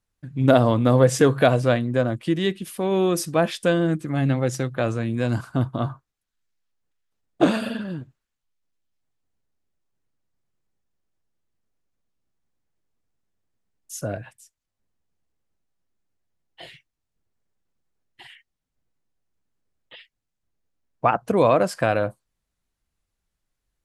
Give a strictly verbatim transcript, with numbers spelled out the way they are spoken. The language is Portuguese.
Não, não vai ser o caso ainda, não. Queria que fosse bastante, mas não vai ser o caso ainda, não. Certo. Quatro horas, cara.